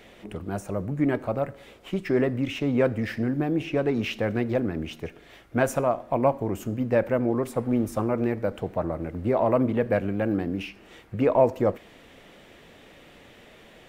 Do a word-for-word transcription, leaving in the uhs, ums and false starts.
Mesela bugüne kadar hiç öyle bir şey ya düşünülmemiş ya da işlerine gelmemiştir. Mesela Allah korusun bir deprem olursa bu insanlar nerede toparlanır? Bir alan bile belirlenmemiş, bir altyapı.